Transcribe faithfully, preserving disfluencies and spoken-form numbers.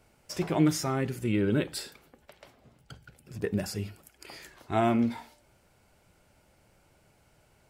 Stick it on the side of the unit. It's a bit messy. Um,